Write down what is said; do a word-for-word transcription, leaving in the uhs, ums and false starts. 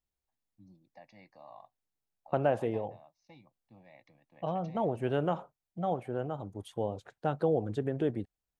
你的这个呃宽带费用。宽带的费用。对对对，是啊，这样。那我觉得那那我觉得那很不错，但跟我们这边对比，